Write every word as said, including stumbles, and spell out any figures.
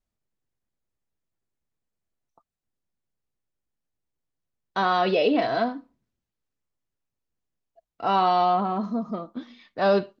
Ờ vậy hả? Ờ. Ừ,